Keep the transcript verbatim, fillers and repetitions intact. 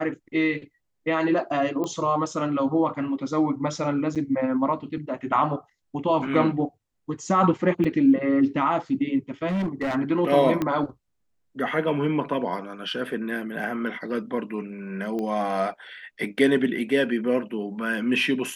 عارف ايه. يعني لا، الاسره مثلا لو هو كان متزوج مثلا لازم مراته تبدا تدعمه وتقف امم. جنبه وتساعده في رحله ال- التعافي دي، انت فاهم؟ ده يعني دي نقطه اه، مهمه قوي. دي حاجة مهمة طبعا. أنا شايف إنها من أهم الحاجات برضو، إن هو الجانب الإيجابي برضو ما مش يبص